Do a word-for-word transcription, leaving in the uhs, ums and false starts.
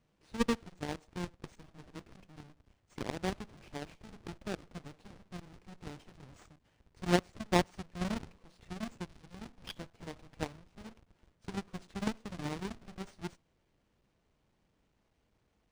Zürich und Salzburg ist in Fabrik und Wien. Sie arbeitet im Schauspiel, Oper, Operette und Musical gleichermaßen. Zuletzt entwarf sie Bühnen und Kostüme für Wien und Stadttheater Klagenfurt sowie Kostüme für Mailand und das West